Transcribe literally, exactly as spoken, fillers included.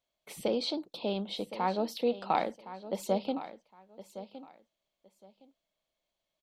Station came Chicago streetcars, the second